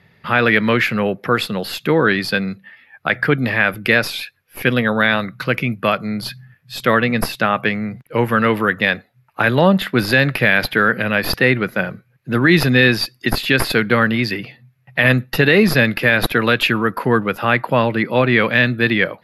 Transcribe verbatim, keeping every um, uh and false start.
highly emotional personal stories, and I couldn't have guests fiddling around, clicking buttons, starting and stopping over and over again. I launched with Zencastr and I stayed with them. The reason is it's just so darn easy. And today's Zencastr lets you record with high quality audio and video.